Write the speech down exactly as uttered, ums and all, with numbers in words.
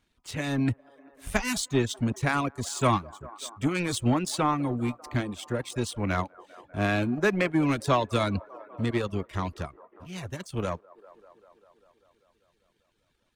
ten fastest Metallica songs. We're doing this one song a week to kind of stretch this one out. And then maybe when it's all done, maybe I'll do a countdown. Yeah, that's what I'll